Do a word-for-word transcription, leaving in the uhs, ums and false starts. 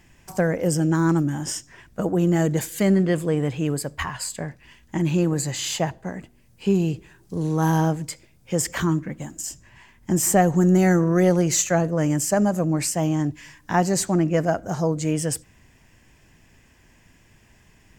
Author is anonymous, but we know definitively that he was a pastor and he was a shepherd. He loved his congregants. And so when they're really struggling, and some of them were saying, I just want to give up the whole Jesus